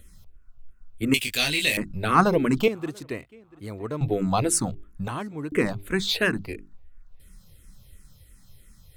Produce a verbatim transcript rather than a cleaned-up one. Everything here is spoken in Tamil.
இன்னைக்கு காலையில நாலரை மணிக்கே எந்திரிச்சிட்டேன். என் உடம்பும் மனசும் நாள் முழுக்க ஃப்ரெஷ்ஷா இருக்கு.